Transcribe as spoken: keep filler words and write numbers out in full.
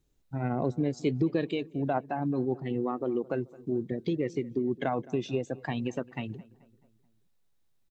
हाँ, उसमें सिद्धू करके एक फूड आता है, हम लोग वो खाएंगे, वहाँ का लोकल फूड है, ठीक है, सिद्धू ट्राउट फिश ये सब खाएंगे, सब खाएंगे।